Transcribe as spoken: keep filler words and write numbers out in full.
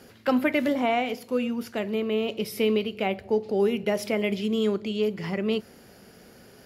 Comfortable है इसको use करने में, इससे मेरी कैट को कोई डस्ट एलर्जी नहीं होती है। घर में